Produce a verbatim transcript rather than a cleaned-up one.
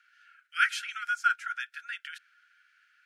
Well, actually, you know, that's not true. They, didn't they do...